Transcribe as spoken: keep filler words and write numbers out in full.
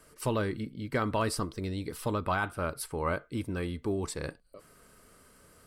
follow, you, you go and buy something and then you get followed by adverts for it, even though you bought it.